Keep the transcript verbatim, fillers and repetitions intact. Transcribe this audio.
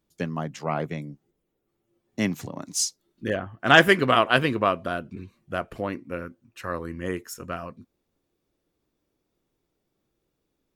been my driving influence. Yeah. And I think about, I think about that, that point that Charlie makes about